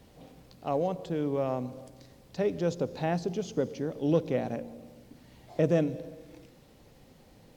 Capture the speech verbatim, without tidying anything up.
I want to um, take just a passage of Scripture, look at it, and then